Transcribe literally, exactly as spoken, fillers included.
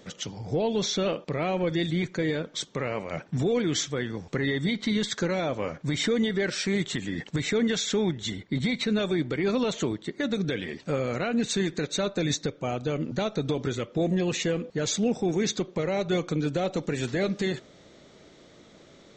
Голоса право великая справа. Волю свою проявите яскраво. Вы еще не вершители, вы еще не судьи. Идите на выборы и голосуйте. И так далее. Раніцай тридцятого листопада, дата добре запомнилася, я слухав виступ по радіо кандидата в президенти